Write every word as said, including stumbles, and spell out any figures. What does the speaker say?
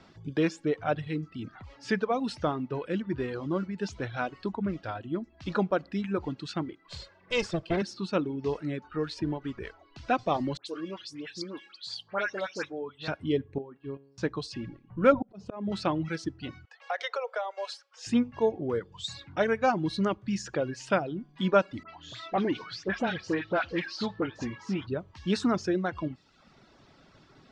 desde Argentina. Si te va gustando el video, no olvides dejar tu comentario y compartirlo con tus amigos. Ese que es tu saludo en el próximo video. Tapamos por unos diez minutos para que la cebolla y el pollo se cocinen. Luego pasamos a un recipiente. Aquí colocamos cinco huevos. Agregamos una pizca de sal y batimos. Amigos, esta receta es súper sencilla y es una cena completa.